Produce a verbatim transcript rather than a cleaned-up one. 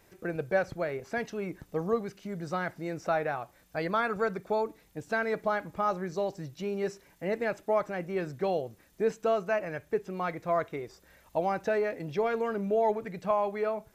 but in the best way. Essentially, the Rubik's Cube designed from the inside out. Now, you might have read the quote, "Insanity applying for positive results is genius, and anything that sparks an idea is gold." This does that, and it fits in my guitar case. I want to tell you, enjoy learning more with the Guitar Wheel.